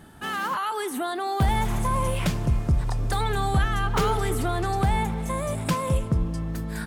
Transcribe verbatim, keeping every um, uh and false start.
I always run away. I don't know why I always run away.